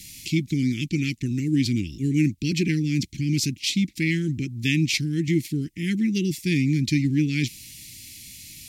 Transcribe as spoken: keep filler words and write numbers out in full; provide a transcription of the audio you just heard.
keep going up and up for no reason at all. Or when budget airlines promise a cheap fare but then charge you for every little thing until you realize